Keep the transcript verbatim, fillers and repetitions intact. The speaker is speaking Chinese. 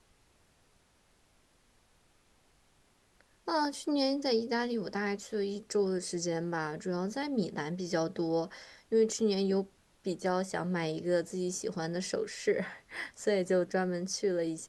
啊，去年在意大利，我大概去了一周的时间吧，主要在米兰比较多，因为去年有比较想买一个自己喜欢的首饰，所以就专门去了一下。